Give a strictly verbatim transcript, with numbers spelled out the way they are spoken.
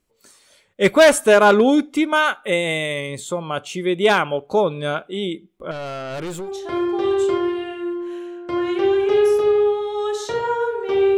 E questa era l'ultima, e insomma ci vediamo con i uh, risultati.